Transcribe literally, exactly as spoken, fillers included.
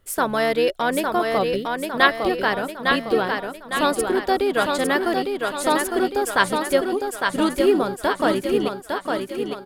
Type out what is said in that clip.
ସମୟରେ ଅନେକ କବି, ନାଟ୍ୟକାର, ବିଦ୍ୱାନ ସଂସ୍କୃତରେ ରଚନା କରି ସଂସ୍କୃତ ସାହିତ୍ୟକୁ ରୁଦ୍ଧିମନ୍ତ କରିଥିଲେ।